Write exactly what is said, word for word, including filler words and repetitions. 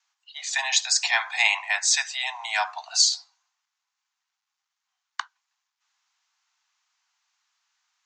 He finished this campaign at Scythian Neapolis.